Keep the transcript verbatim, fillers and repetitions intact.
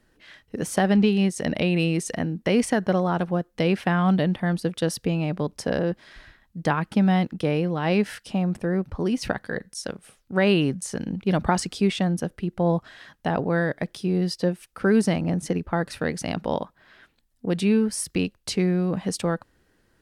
through the seventies and eighties. And they said that a lot of what they found in terms of just being able to document gay life came through police records of raids and, you know, prosecutions of people that were accused of cruising in city parks, for example. Would you speak to historic?